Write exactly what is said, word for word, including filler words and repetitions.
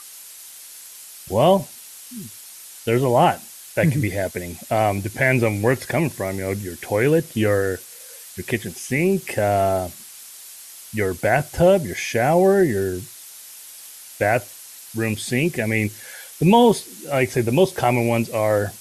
Well, there's a lot that could be happening. Um, depends on where it's coming from. You know, your toilet, your your kitchen sink, uh, your bathtub, your shower, your bathroom sink. I mean, the most, like I say, the most common ones are